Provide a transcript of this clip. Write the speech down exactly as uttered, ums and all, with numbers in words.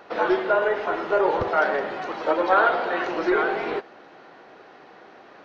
कविता में अंदर होता है भगवान ने